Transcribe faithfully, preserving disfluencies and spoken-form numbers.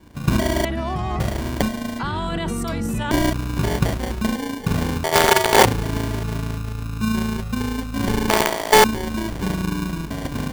Pero ahora soy salvo.